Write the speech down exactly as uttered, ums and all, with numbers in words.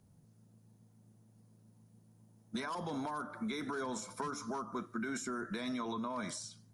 The album marked Gabriel's first work with producer Daniel Lanois.